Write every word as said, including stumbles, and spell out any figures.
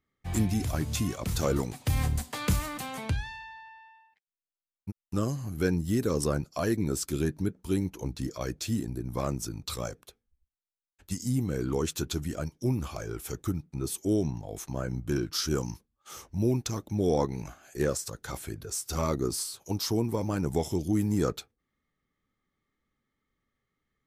in die I T-Abteilung. Na, wenn jeder sein eigenes Gerät mitbringt und die I T in den Wahnsinn treibt. Die E-Mail leuchtete wie ein Unheil verkündendes Ohm auf meinem Bildschirm. Montagmorgen, erster Kaffee des Tages, und schon war meine Woche ruiniert.